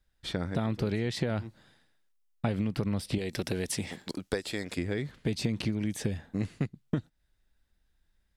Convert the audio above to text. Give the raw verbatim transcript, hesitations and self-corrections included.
Tam to riešia. Aj vnútornosti, aj toto veci. Pečienky, hej? Pečienky ulice.